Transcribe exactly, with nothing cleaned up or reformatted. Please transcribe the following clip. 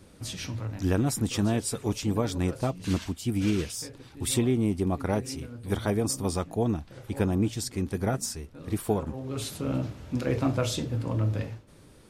Для нас начинается очень важный этап на пути в Е С. Усиление демократии, верховенства закона, экономической интеграции, реформ.